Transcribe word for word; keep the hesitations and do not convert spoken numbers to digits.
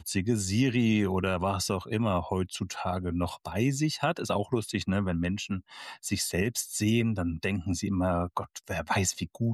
putzige Siri oder was auch immer heutzutage noch bei sich hat. Ist auch lustig, ne? Wenn Menschen sich selbst sehen, dann denken sie immer, Gott, wer weiß, wie gut